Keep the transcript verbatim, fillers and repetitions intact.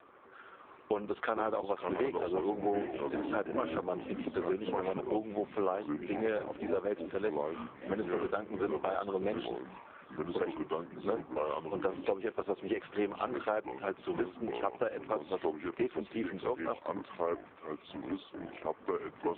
Und es kann halt auch was bewegen. Also irgendwo ist es halt immer charmant, finde ich persönlich, wenn man irgendwo vielleicht Dinge auf dieser Welt hinterlässt. Wenn es nur Gedanken sind bei anderen Menschen. Wenn es auch Gedanken sind bei anderen. Und das ist, glaube ich, etwas, was mich extrem antreibt, halt zu wissen, ich habe da etwas, was definitiv im Kopf antreibt, halt zu wissen, ich habe da etwas,